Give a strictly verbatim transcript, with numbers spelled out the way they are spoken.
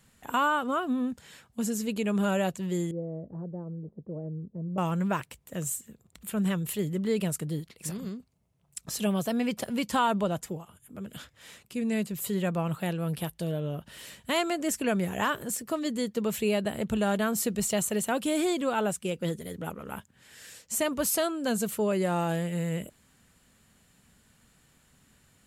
Ja, mm. Och så fick ju de höra att vi hade anlitat då en, en barnvakt en, från Hemfri. Det blir ganska dyrt liksom. Mm. Så de var så här, men vi tar, vi tar båda två. Jag bara, men, gud, ni har ju typ fyra barn själva och en katt. Och, och. Nej, men det skulle de göra. Så kom vi dit och på fredag, på lördagen, superstressade. Okej, okay, hej då, alla skrek och hit och dit, bla bla bla. Sen på söndagen så får jag... Eh,